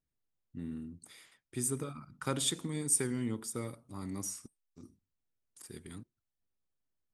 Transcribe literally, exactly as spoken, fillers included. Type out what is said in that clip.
Hmm. Pizzada karışık mı seviyorsun yoksa ha, nasıl seviyorsun?